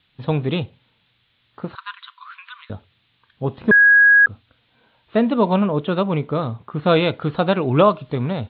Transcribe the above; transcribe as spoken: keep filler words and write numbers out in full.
성들이 그 사다를 자꾸 흔듭니다. 어떻게 샌드버거는 어쩌다 보니까 그 사이에 그 사다를 올라갔기 때문에